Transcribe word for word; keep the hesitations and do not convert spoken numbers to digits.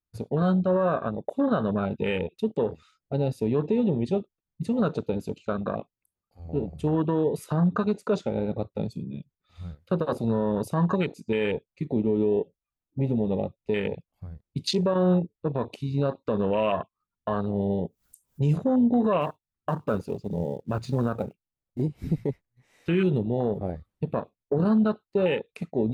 そう、オランダは、あの、コロナの前で、ちょっと、あれなんですよ、予定よりも短く短くなっちゃったんですよ、期間が。あで、ちょうあ、どさんかげつかしかやれなかったんですよね。はい、ただ、そのさんかげつで結構いろいろ見るものがあって、はい。一番やっぱ気になったのは、あの、日本語があったんですよ、その街の中に。え というのも、はい。やっぱオランダって結構